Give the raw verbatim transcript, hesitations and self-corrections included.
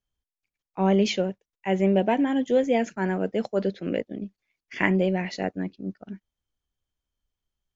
عالی شد. از این به بعد منو جزئی از خانواده خودتون بدونین. خنده وحشتناکی میکنه.